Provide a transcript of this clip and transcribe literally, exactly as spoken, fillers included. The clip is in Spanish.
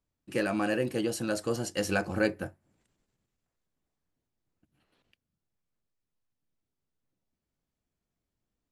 que la manera en que ellos hacen las cosas es la correcta.